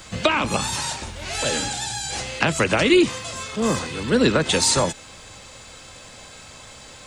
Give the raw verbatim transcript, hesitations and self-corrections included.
Baba! Wait a minute. Aphrodite? Oh, you really let yourself...